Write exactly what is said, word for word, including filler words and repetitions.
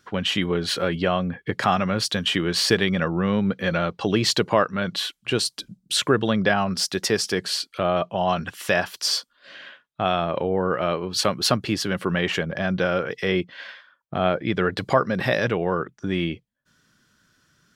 when she was a young economist and she was sitting in a room in a police department just scribbling down statistics uh, on thefts uh, or uh, some some piece of information, and uh, a uh, either a department head or the